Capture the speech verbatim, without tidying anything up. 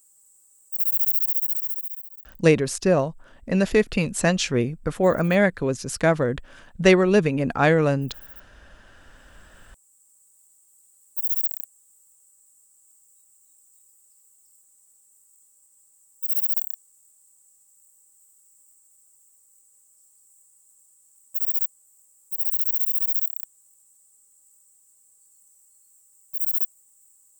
Later still, in the fifteenth century, before America was discovered, they were living in Ireland.